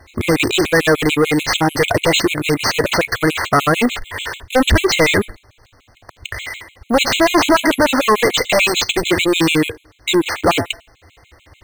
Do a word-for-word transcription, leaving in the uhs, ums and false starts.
Before you choose right over to you in time, I guess you can maybe get like twenty-five. And twenty-two, which feels like a bit of a rich age to be giving you to like